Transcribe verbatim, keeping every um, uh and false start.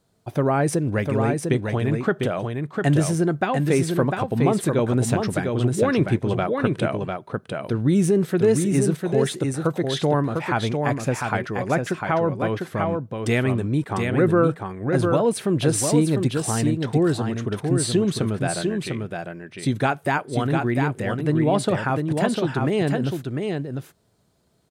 authorize and regulate Bitcoin, and, regulate and, crypto. Bitcoin and crypto. And this is an about face from a couple months ago when the central bank was warning people about crypto. The reason for this is, of course, the perfect storm of having excess hydroelectric power, both from damming the Mekong River, as well as from just seeing a decline in tourism, which would have consumed some of that energy. So you've got that one ingredient there, but then you also have potential demand in the